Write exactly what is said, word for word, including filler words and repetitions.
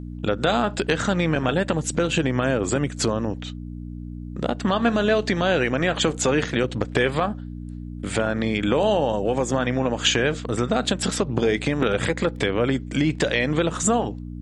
לדעת איך אני ממלא את המצפר שלי מהר, זה מקצוענות. לדעת מה ממלא אותי מהר. אם אני עכשיו צריך להיות בטבע, ואני לא, רוב הזמן אני מול המחשב, אז לדעת שאני צריך לעשות ברייקים וללכת לטבע, להתען ולחזור.